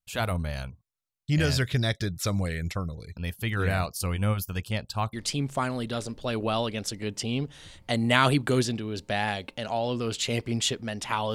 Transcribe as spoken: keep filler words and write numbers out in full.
Shadow Man. He knows and, they're connected some way internally. And they figure yeah. it out, so he knows that they can't talk. Your team finally doesn't play well against a good team, and now he goes into his bag, and all of those championship mentalities